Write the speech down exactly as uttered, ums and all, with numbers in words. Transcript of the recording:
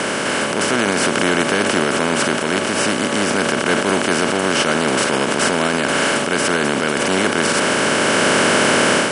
Postavljene su prioriteti u ekonomskoj politici i iznete preporuke za poboljšanje uslova poslovanja. U predstavljanju Bele knjige prisustvovali